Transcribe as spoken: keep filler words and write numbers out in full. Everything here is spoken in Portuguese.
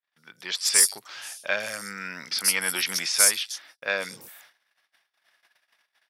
deste século, um, se não me engano, em dois mil e seis. Um,